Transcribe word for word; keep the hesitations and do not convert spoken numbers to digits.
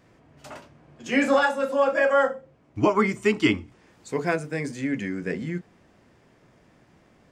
Did you use the last lift toilet paper? What were you thinking? So what kinds of things do you do that you